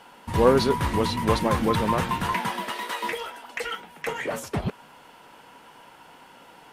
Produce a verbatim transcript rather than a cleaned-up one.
Where is it? What's what's my what's my mark?